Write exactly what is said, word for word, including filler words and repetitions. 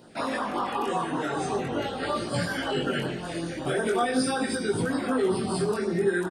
They divided us out into three groups. It's really weird.